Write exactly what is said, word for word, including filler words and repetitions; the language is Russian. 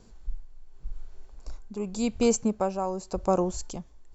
другие песни пожалуйста по русски